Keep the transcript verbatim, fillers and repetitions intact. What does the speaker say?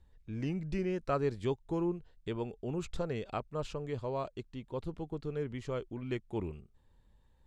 লিঙ্কডইনে তাদের যোগ করুন এবং অনুষ্ঠানে আপনার সঙ্গে হওয়া একটি কথোপকথনের বিষয় উল্লেখ করুন।